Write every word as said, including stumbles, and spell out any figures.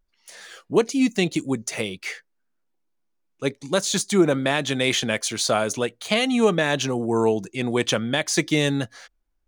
What do you think it would take? Like, let's just do an imagination exercise. Like, can you imagine a world in which a Mexican